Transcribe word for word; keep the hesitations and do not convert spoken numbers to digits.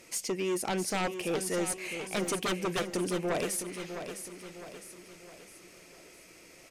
to these unsolved cases and to give the victims a voice.